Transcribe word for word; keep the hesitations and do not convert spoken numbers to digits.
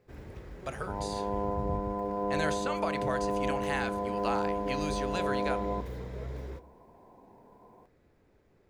but hurts. And there are some body parts, if you don't have, you will die. You lose your liver, you got